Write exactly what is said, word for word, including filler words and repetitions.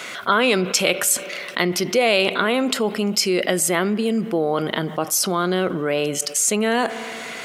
I am Tex, and today I am talking to a Zambian-born and Botswana-raised singer,